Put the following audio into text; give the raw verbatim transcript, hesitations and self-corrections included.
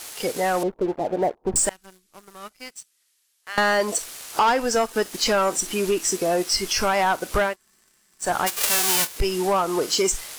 kit now, we think about the Nexus seven on the market. And I was offered the chance a few weeks ago to try out the brand new Iconia B one, which is